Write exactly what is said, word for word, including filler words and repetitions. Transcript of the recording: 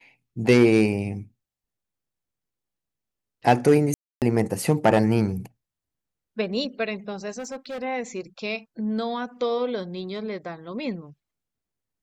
de alto índice de alimentación para el niño. Vení, pero entonces eso quiere decir que no a todos los niños les dan lo mismo.